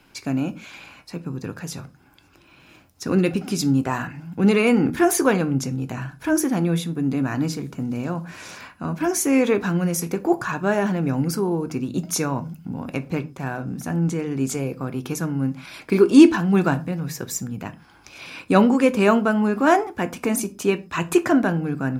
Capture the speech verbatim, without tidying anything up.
시간에 살펴보도록 하죠. 자, 오늘의 빅퀴즈입니다. 오늘은 프랑스 관련 문제입니다. 프랑스 다녀오신 분들 많으실 텐데요. 어, 프랑스를 방문했을 때 꼭 가봐야 하는 명소들이 있죠. 뭐 에펠탑, 샹젤리제 거리, 개선문, 그리고 이 박물관 빼놓을 수 없습니다. 영국의 대형 박물관, 바티칸시티의 바티칸 박물관과